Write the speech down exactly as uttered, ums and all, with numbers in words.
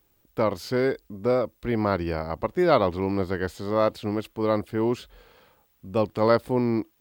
tercer de primària. A partir d'ara, els alumnes d'aquestes edats només podran fer ús del telèfon